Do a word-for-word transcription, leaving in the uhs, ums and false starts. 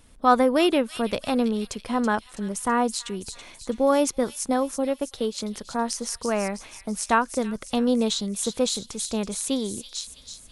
While they waited for the enemy to come up from the side street, the boys built snow fortifications across the square and stocked them with ammunition sufficient to stand a siege.